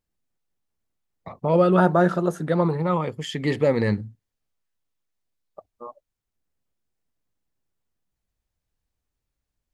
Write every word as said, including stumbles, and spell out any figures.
هو بقى الواحد بقى يخلص الجامعة من هنا وهيخش الجيش بقى من هنا.